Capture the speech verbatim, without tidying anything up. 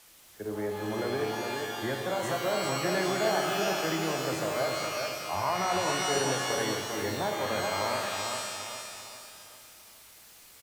கிருபை என்றும் உள்ளது. எத்தனை சபை முதலை விட அதிக பெருகி வந்த சபை, ஆனாலும் உன் பேரில் குறை இருக்கு. என்ன குறைனா